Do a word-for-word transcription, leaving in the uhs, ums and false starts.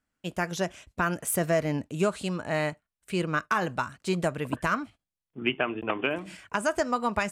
I także pan Seweryn Jochim, firma Alba. Dzień dobry, witam. Witam, dzień dobry. A zatem mogą Państwo